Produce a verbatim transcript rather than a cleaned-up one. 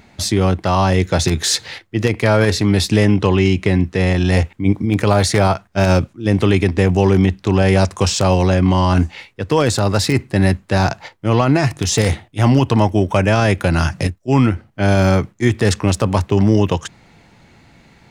asioita aikaisiksi, miten käy esimerkiksi lentoliikenteelle, minkälaisia ää, lentoliikenteen volyymit tulee jatkossa olemaan. Ja toisaalta sitten, että me ollaan nähty se ihan muutaman kuukauden aikana, että kun ää, yhteiskunnassa tapahtuu muutoksia,